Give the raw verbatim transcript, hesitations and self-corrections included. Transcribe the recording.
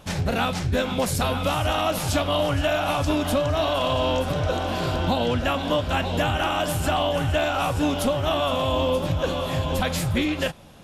رب مصور از جمال ابو تراب، عالم مقدر از زال ابو تراب، تکبیر